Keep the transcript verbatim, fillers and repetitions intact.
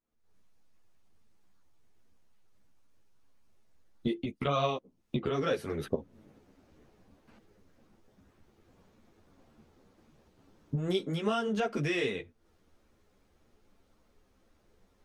い、いくら、いくらぐらいするんですか？に、にまん弱で、